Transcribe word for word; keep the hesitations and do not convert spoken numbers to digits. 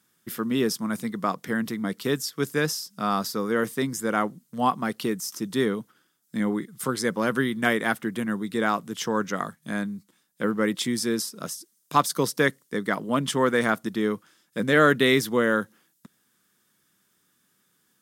for me is when I think about parenting my kids with this. Uh, so there are things that I want my kids to do. You know, we, for example, every night after dinner, we get out the chore jar and everybody chooses a popsicle stick. They've got one chore they have to do. And there are days where